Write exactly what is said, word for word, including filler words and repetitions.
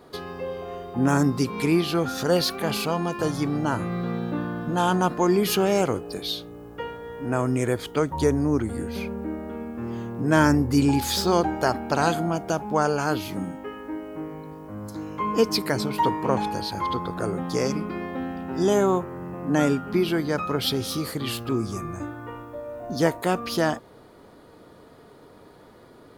Να αντικρίζω φρέσκα σώματα γυμνά, να αναπολύσω έρωτες, να ονειρευτώ καινούριους, να αντιληφθώ τα πράγματα που αλλάζουν. Έτσι καθώς το πρόφτασα αυτό το καλοκαίρι, λέω να ελπίζω για προσεχή Χριστούγεννα, για κάποια